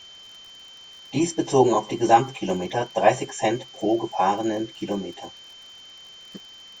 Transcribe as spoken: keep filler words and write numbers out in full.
Dies bezogen auf die Gesamtkilometer, dreißig Cent pro gefahrenen Kilometer.